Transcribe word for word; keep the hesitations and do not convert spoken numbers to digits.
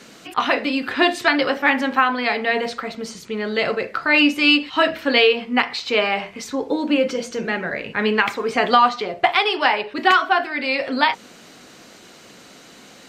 I hope that you could spend it with friends and family. I know this Christmas has been a little bit crazy. Hopefully next year this will all be a distant memory. I mean, that's what we said last year. But anyway, without further ado, let's